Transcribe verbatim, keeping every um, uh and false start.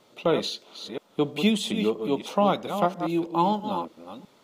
place. Your beauty, your, your pride, the fact that you aren't known.